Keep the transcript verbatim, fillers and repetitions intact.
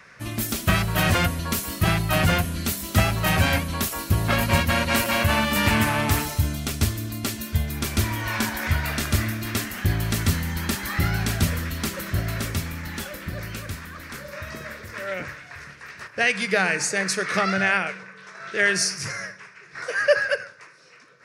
Thank you guys. Thanks for coming out. There's